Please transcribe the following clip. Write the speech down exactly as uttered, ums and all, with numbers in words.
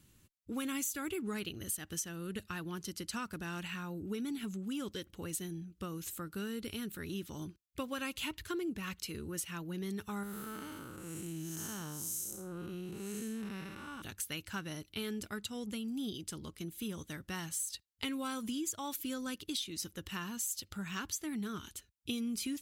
When I started writing this episode, I wanted to talk about how women have wielded poison, both for good and for evil. But what I kept coming back to was how women are products they covet and are told they need to look and feel their best. And while these all feel like issues of the past, perhaps they're not. In two